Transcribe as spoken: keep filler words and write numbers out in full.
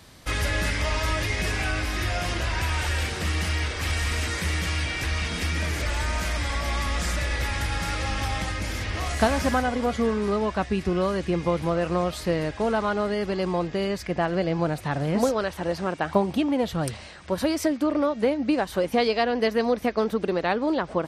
Cada semana abrimos un nuevo capítulo de Tiempos Modernos eh, con la mano de Belén Montes. ¿Qué tal, Belén? Buenas tardes. Muy buenas tardes, Marta. ¿Con quién vienes hoy? Pues hoy es el turno de Viva Suecia. Llegaron desde Murcia con su primer álbum, La Fuerza